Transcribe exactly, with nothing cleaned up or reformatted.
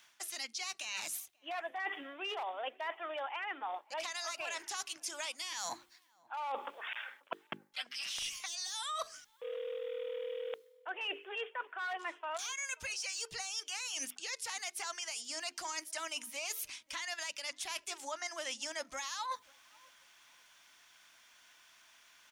Listen, a jackass. Yeah, but that's real. Like, that's a real animal. Like, kind of like okay. what I'm talking to right now. Oh. Hello? Okay, please stop calling my phone. I don't appreciate you playing games. You're trying to tell me that unicorns don't exist? Kind of like an attractive woman with a unibrow?